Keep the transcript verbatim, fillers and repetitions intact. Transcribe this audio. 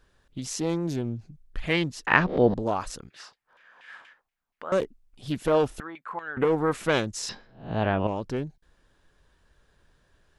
He sings and paints apple blossoms. But he fell three-cornered over a fence that I vaulted.